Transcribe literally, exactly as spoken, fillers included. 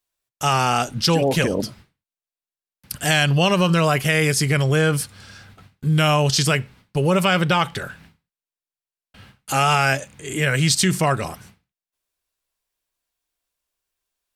uh, Joel, Joel killed. killed. And one of them, they're like, hey, is he going to live? No. She's like, but what if I have a doctor? Uh, you know, he's too far gone.